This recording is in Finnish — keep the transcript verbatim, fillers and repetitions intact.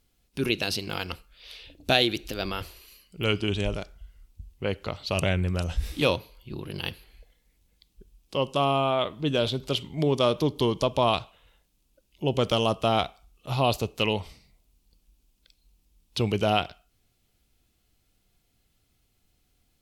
pyritään sinne aina päivittämään. Löytyy sieltä Veikka Sareen nimellä. Joo, juuri näin. Tota, mitäs nyt tässä muuta tuttua tapaa lopetellaan tämä haastattelu. Sun pitää